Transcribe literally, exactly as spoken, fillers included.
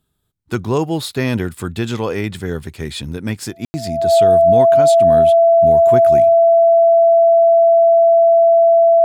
the global standard for digital age verification that makes it easy to serve more customers more quickly.